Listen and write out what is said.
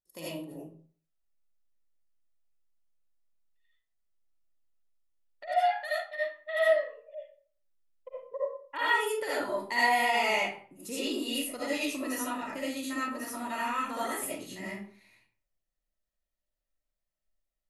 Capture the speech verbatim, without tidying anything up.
Tempo. Ah, então, é, de início, quando a gente começou a namorar, porque a gente não começou a namorar adolescente, né?